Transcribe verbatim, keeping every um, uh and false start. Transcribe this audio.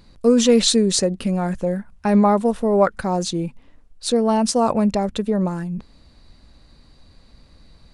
O Jesu, said King Arthur, I marvel for what cause ye, Sir Launcelot, went out of your mind.